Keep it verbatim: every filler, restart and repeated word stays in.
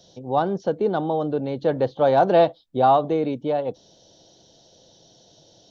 ಒಂದ್ಸತಿ ನಮ್ಮ ಒಂದು ನೇಚರ್ ಡೆಸ್ಟ್ರಾಯ್ ಆದ್ರೆ ಯಾವುದೇ ರೀತಿಯ